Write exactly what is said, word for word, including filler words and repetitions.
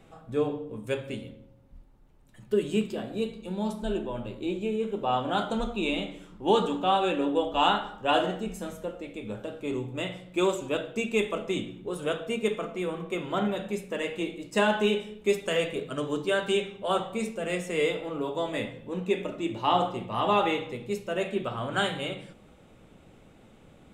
जो व्यक्ति है। तो ये क्या, ये इमोशनल बॉन्ड है, ये ये एक भावनात्मक ही है, वो झुकाव हुए लोगों का राजनीतिक संस्कृति के घटक के रूप में कि उस व्यक्ति के प्रति उस व्यक्ति के प्रति उनके मन में किस तरह की इच्छा थी, किस तरह की अनुभूतियां थी और किस तरह से उन लोगों में उनके प्रति भाव थे, भावावेग थे, किस तरह की भावनाएं हैं